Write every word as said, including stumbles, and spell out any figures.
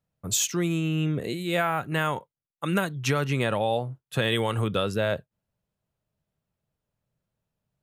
on stream. Yeah, now I'm not judging at all to anyone who does that.